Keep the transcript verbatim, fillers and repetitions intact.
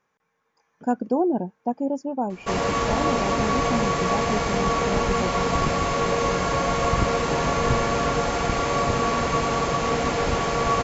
Как доноры, так и развивающиеся страны должны выполнить взятые финансовые обязательства.